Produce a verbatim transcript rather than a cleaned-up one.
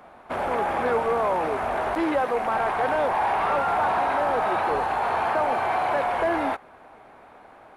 O seu gol, dia no Maracanã, ao papo inédito, são setenta